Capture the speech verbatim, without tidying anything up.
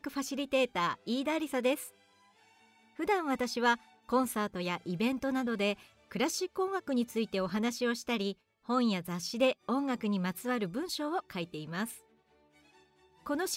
ファシリテーター飯田ありさです。普段私はコンサートやイベントなどでクラシック音楽についてお話をしたり、本や雑誌で音楽にまつわる文章を書いています。この